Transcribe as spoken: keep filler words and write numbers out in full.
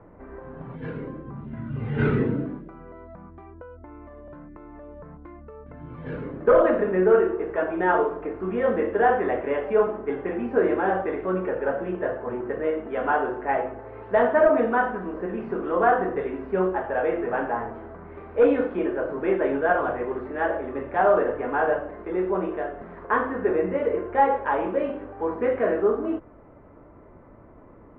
Dos emprendedores escandinavos que estuvieron detrás de la creación del servicio de llamadas telefónicas gratuitas por internet llamado Skype, lanzaron el martes un servicio global de televisión a través de banda ancha. Ellos, quienes a su vez ayudaron a revolucionar el mercado de las llamadas telefónicas antes de vender Skype a eBay por cerca de dos mil